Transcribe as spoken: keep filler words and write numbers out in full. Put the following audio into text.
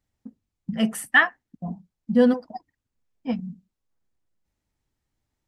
Exacto. Yo nunca.